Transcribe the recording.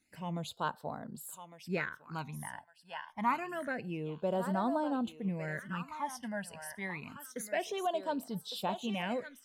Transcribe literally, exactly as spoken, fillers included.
commerce platforms. Commerce yeah, platforms. Loving that. Yeah. And I don't know about you, yeah. but as an online entrepreneur, you, my customers' experience, experience, especially when it comes to checking out